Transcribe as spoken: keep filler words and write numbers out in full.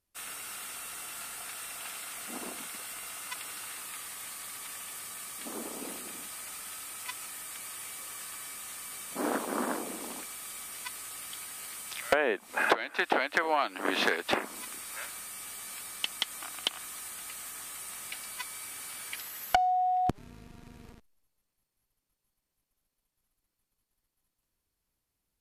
Right. twenty twenty-one, we said.